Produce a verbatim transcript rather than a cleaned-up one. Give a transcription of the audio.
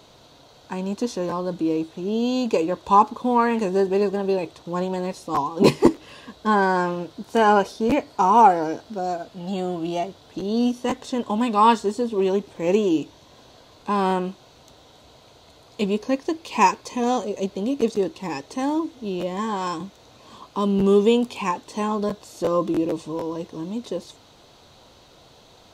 I need to show y'all the B A P. Get your popcorn because this video is going to be like twenty minutes long. um, so here are the new V I P section. Oh my gosh, this is really pretty. Um, if you click the cattail, I think it gives you a cattail. Yeah. A moving cattail. That's so beautiful. Like, let me just